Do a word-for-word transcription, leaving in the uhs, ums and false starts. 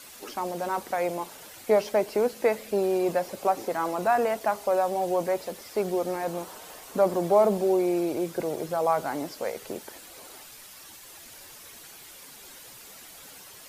pokušamo da napravimo još veći uspjeh i da se plasiramo dalje, tako da mogu obećati sigurno jednu dobru borbu i igru i zalaganje svoje ekipe.